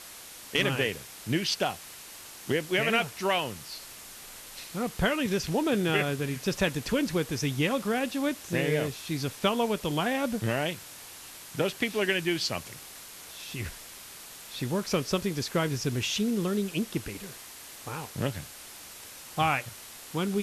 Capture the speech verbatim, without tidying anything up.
Innovative. Right. New stuff. We have we have yeah. enough drones. Well, apparently this woman uh, that he just had the twins with is a Yale graduate. There you uh, go. She's a fellow at the lab. All right. Those people are going to do something. She she works on something described as a machine learning incubator. Wow. Okay. All right. When we